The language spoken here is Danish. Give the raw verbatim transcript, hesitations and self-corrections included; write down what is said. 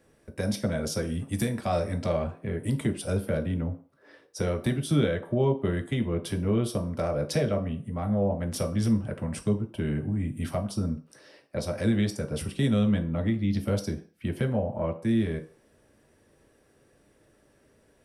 danskerne altså i, i den grad ændrer øh, indkøbsadfærd lige nu. Så det betyder, at Coop øh, griber til noget, som der har været talt om i, i mange år, men som ligesom er blevet skubbet øh, ud i, i fremtiden. Altså alle vidste, at der skulle ske noget, men nok ikke lige de første fire fem år, og det... Øh,